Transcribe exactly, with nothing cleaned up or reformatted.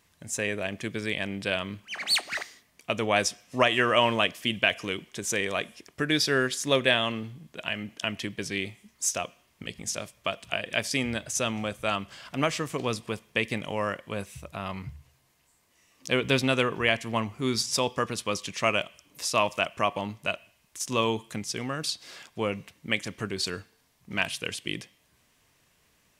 and say that I'm too busy, and um, otherwise write your own like feedback loop to say like, producer, slow down, I'm I'm too busy, stop making stuff. But I, I've seen some with, um, I'm not sure if it was with Bacon or with, um, there, there's another reactive one whose sole purpose was to try to solve that problem that slow consumers would make the producer match their speed.